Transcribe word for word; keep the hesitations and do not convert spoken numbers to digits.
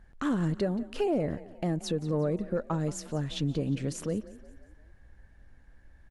"I don't care," answered Lloyd, her eyes flashing dangerously.